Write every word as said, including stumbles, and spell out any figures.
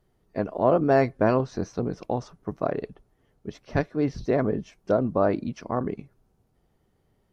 An automatic battle system is also provided, which calculates damage done by each army.